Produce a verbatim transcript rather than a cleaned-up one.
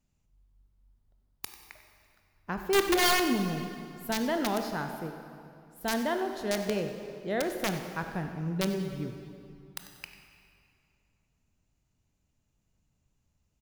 Afe biara mu no, Sanda na ɔhyɛ ase. Sanda no kyerɛ dɛ yɛresɛm akan mda no bio.